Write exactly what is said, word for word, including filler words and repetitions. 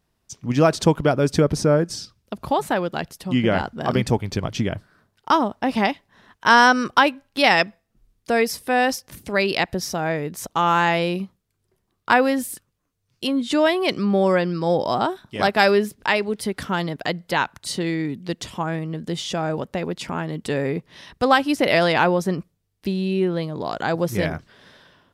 Would you like to talk about those two episodes? Of course I would like to talk you go. about them. I've been talking too much. You go. Oh, okay. Um, I yeah, those first three episodes, I I was enjoying it more and more. Yeah. Like I was able to kind of adapt to the tone of the show, what they were trying to do. But like you said earlier, I wasn't feeling a lot. I wasn't yeah.